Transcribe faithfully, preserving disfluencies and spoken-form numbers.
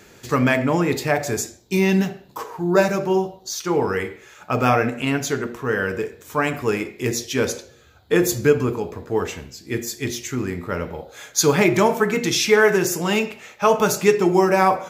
From Magnolia, Texas, incredible story about an answer to prayer that, frankly, it's just, it's biblical proportions. It's, it's truly incredible. So, hey, don't forget to share this link. Help us get the word out.